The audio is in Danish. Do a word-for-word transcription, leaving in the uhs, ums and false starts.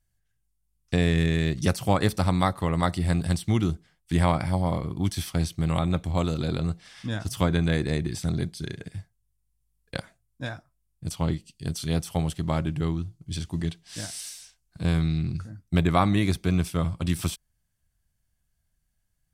Øh, jeg tror, efter ham, Marco eller Maki, han, han smuttede, fordi han var, han var utilfreds med nogle andre på holdet eller eller andet, ja. Så tror jeg, den dag i dag, det er sådan lidt... Øh, ja. ja. Jeg tror ikke... Jeg, jeg tror måske bare, det dør ud, hvis jeg skulle gætte. Ja. Øhm, okay. Men det var mega spændende før, og de forsøgte